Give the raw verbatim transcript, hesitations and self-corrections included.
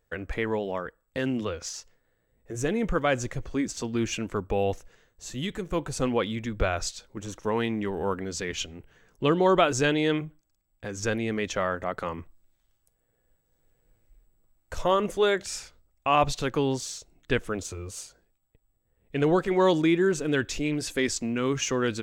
and payroll are endless. And Xenium provides a complete solution for both, so you can focus on what you do best, which is growing your organization. Learn more about Xenium at xenium h r dot com. Conflict, obstacles, differences. In the working world, leaders and their teams face no shortage